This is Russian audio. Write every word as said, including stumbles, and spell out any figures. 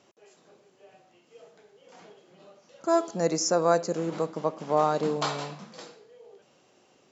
как нарисовать рыбок в аквариуме